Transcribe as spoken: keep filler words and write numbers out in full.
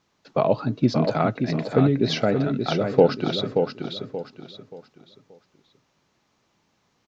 Es war auch an diesem Tag ein völliges Scheitern aller Vorstöße.